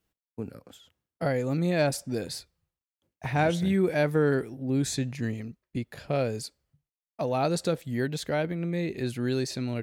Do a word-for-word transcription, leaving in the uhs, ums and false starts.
Who knows? All right, let me ask this. Have you ever lucid dreamed? Because a lot of the stuff you're describing to me is really similar